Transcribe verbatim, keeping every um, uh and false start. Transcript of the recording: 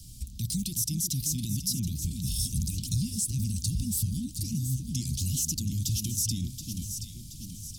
Da kommt jetzt dienstags wieder mit zum Doppel. Und dank ihr ist er wieder top in Form? Genau, die entlastet und unterstützt ihn.